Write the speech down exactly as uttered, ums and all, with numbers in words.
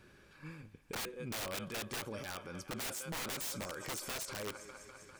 No, it, it definitely happens, but that's no, that's smart because fest hype